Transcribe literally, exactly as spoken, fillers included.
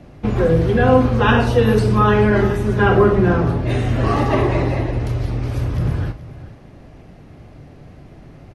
You know, lashes, liner, this is not working out.